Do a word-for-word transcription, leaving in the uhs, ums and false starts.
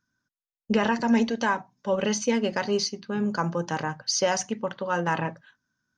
Gerrak amaituta, pobreziak ekarri zituen kanpotarrak, zehazki portugaldarrak.